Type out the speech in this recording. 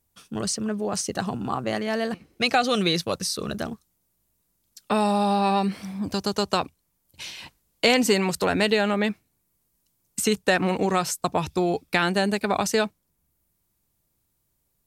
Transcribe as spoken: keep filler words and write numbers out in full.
Mulla olisi semmoinen vuosi sitä hommaa vielä jäljellä. Mikä on sun viisivuotissuunnitelma? Uh, tota, tota. Ensin musta tulee medianomi. Sitten mun urassa tapahtuu käänteentekevä asia.